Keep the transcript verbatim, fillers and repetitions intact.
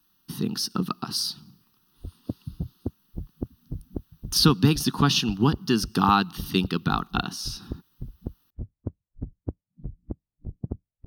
thinks of us. So it begs the question, what does God think about us?